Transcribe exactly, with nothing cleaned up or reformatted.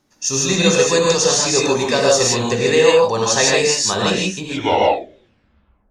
Sus libros de cuentos han sido publicados en Montevideo, Buenos Aires, Madrid y Bilbao.